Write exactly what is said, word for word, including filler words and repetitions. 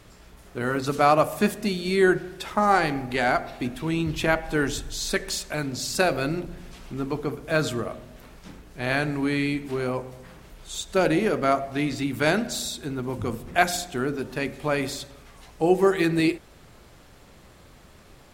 There is about a fifty-year time gap between chapters six and seven in the book of Ezra. And we will study about these events in the book of Esther that take place over in the